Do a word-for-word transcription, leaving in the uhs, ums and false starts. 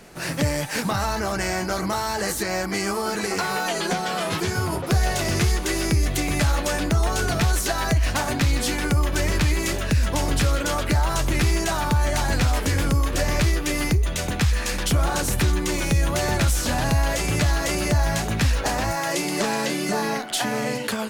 Eh, ma non è normale se mi urli I love you baby, ti amo e non lo sai. I need you baby, un giorno capirai. I love you baby, trust me when I say yeah, yeah, yeah, yeah, yeah. Ci